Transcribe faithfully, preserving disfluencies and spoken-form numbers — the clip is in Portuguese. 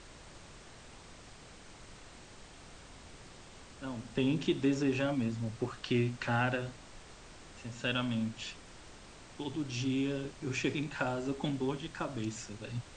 Não, tem que desejar mesmo, porque, cara, sinceramente, todo dia eu chego em casa com dor de cabeça, velho.